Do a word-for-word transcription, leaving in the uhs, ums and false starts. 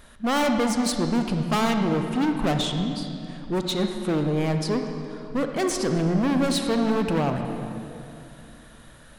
My business will be confined to a few questions, which, if freely answered, will instantly remove us from your dwelling.